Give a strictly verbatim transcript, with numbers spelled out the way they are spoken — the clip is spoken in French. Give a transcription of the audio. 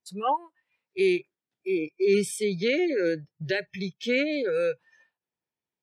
et, et, et essayer euh, d'appliquer euh,